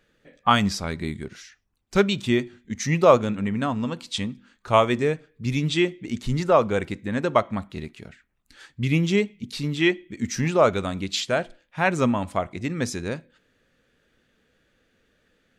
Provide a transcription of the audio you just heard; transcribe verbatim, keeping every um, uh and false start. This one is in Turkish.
aynı saygıyı görür. Tabii ki üçüncü dalganın önemini anlamak için kahvede birinci ve ikinci dalga hareketlerine de bakmak gerekiyor. Birinci, ikinci ve üçüncü dalgadan geçişler her zaman fark edilmese de